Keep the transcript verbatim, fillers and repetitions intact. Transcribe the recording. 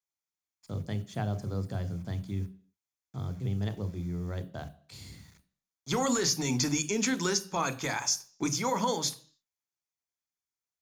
So thank shout out to those guys and thank you. Uh, give me a minute. We'll be right back. You're listening to the Injured List Podcast with your host,